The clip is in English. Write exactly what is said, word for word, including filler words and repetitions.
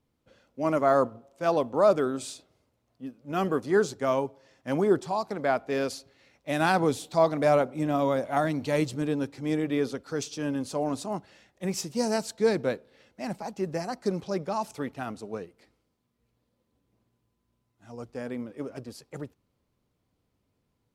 one of our fellow brothers a number of years ago, and we were talking about this, and I was talking about, you know, our engagement in the community as a Christian and so on and so on. And he said, yeah, that's good, but man, if I did that, I couldn't play golf three times a week. I looked at him, and it, I just, everything.